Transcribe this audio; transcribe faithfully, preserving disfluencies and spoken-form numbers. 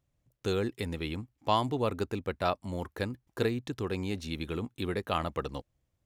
തേൾ എന്നിവയും പാമ്പുവർഗ്ഗത്തിൽപ്പെട്ട മൂർഖൻ, ക്രെയിറ്റ് തുടങ്ങിയ ജീവികളും ഇവിടെ കാണപ്പെടുന്നു.